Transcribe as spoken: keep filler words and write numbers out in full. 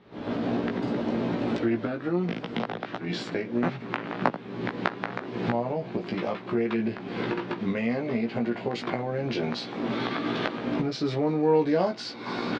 Three bedroom, three stateroom model with the upgraded MAN eight hundred horsepower engines. And this is One World Yachts.